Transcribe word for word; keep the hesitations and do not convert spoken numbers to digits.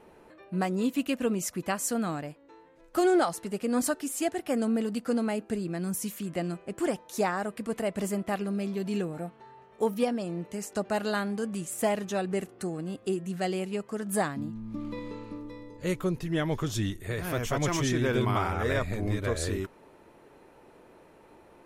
Magnifiche promiscuità sonore. Con un ospite che non so chi sia perché non me lo dicono mai prima, non si fidano, eppure è chiaro che potrei presentarlo meglio di loro. Ovviamente sto parlando di Sergio Albertoni e di Valerio Corzani. E continuiamo così, eh, eh, facciamoci, facciamoci del, del male, male appunto, direi. Sì.